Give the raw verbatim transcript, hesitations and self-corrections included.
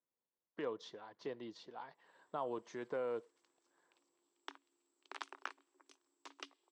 build 起来，建立起来。那我觉得